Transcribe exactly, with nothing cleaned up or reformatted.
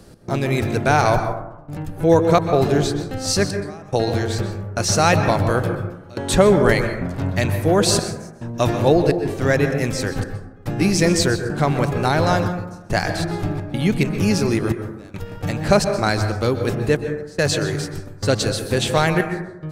underneath the bow, four cup holders, six rod holders, a side bumper, a tow ring, and four sets of molded threaded inserts. These inserts come with nylon attached. You can easily remove them and customize the boat with different accessories such as fish finders,